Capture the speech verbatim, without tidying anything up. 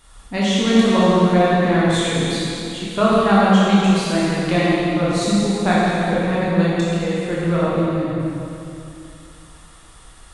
As she went along the crowded narrow streets, she felt how much interest they had gained by the simple fact of her having learned to care for a dweller in them.